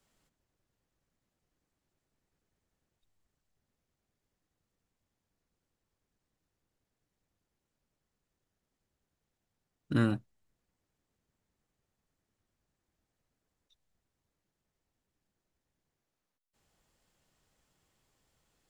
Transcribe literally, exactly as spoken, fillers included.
امم.